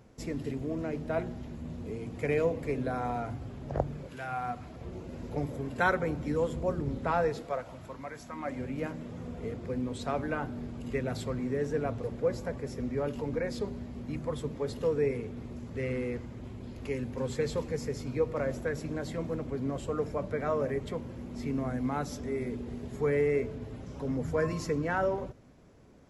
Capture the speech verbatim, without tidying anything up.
En tribuna y tal, eh, creo que la, la conjuntar veintidós voluntades para conformar esta mayoría eh, pues nos habla de la solidez de la propuesta que se envió al Congreso y por supuesto de, de que el proceso que se siguió para esta designación, bueno, pues no solo fue apegado a derecho, sino además eh, fue como fue diseñado.